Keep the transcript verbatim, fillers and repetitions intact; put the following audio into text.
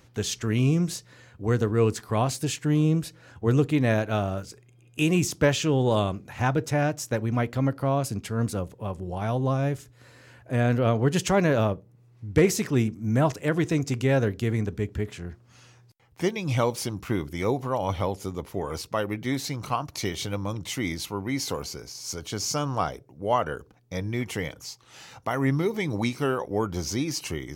the streams, where the roads cross the streams. We're looking at uh, any special um, habitats that we might come across in terms of, of wildlife. And uh, we're just trying to uh, basically melt everything together, giving the big picture. Thinning helps improve the overall health of the forest by reducing competition among trees for resources such as sunlight, water, and nutrients. By removing weaker or diseased trees,